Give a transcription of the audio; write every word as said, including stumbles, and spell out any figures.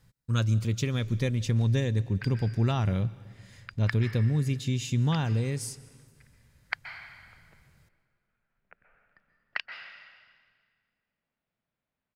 una dintre cele mai puternice modele de cultură populară, datorită muzicii și mai ales